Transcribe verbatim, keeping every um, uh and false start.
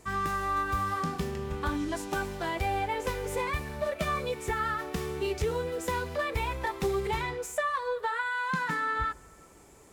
Ang Las Papareras ang set organitza, i junts al planeta podrem salvar.